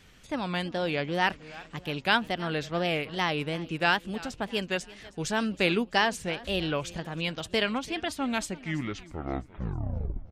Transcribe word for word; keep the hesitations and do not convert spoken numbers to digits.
En este momento, y ayudar a que el cáncer no les robe la identidad, muchos pacientes usan pelucas en los tratamientos, pero no siempre son asequibles para